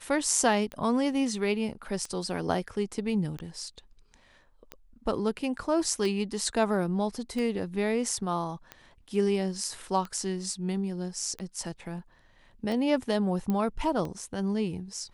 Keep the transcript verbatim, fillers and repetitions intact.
First sight, only these radiant crystals are likely to be noticed. But looking closely, you discover a multitude of very small gilias, phloxes, mimulus, et cetera, many of them with more petals than leaves.